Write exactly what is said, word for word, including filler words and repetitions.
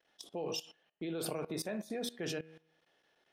pors i les reticències que generen.